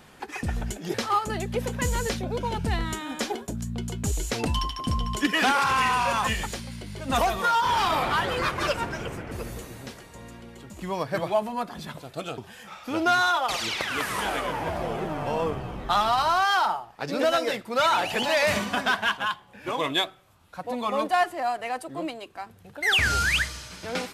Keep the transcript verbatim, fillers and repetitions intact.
아, 나 유키 스팬들한테 죽을 것 같아. 야! 끝났어! 아니, 끝났어, 끝났어, 끝났어. 기범아, 해봐. 이거 한 번만 다시 하자. 던져. 누나! 어. 아! 누나랑도 있구나. 됐네. 그럼요. 같은 걸로. 먼저 하세요. 내가 조금이니까. 그래. 여기